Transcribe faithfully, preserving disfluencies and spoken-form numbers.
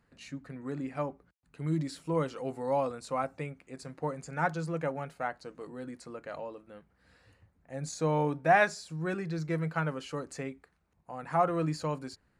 you can really help communities flourish overall. And so I think it's important to not just look at one factor, but really to look at all of them. And so that's really just giving kind of a short take on how to really solve this